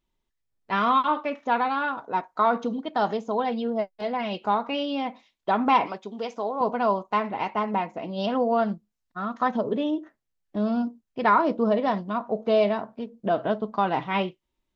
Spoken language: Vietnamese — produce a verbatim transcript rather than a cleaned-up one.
Đó, cái cho đó, đó là coi trúng cái tờ vé số là như thế này, có cái nhóm bạn mà trúng vé số rồi bắt đầu tan rã tan bàn xẻ nghé luôn. Đó, coi thử đi. Ừ, cái đó thì tôi thấy là nó ok đó, cái đợt đó tôi coi là hay.